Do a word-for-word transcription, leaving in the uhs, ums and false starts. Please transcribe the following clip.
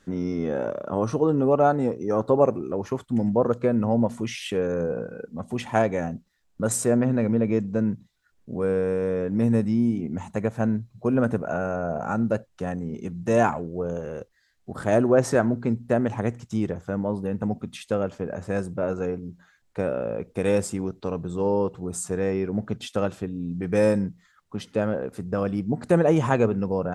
يعني آه، هو شغل النجارة يعني يعتبر لو شفته من بره كان ان هو ما فيهوش آه، ما فيهوش حاجة يعني. بس هي مهنة جميلة جدا، والمهنة دي محتاجة فن. كل ما تبقى عندك يعني إبداع و... وخيال واسع ممكن تعمل حاجات كتيرة. فاهم قصدي؟ يعني انت ممكن تشتغل في الأساس بقى زي ال- ك- الكراسي والترابيزات والسراير، وممكن تشتغل في البيبان، ممكن تعمل في الدواليب، ممكن تعمل أي حاجة بالنجارة.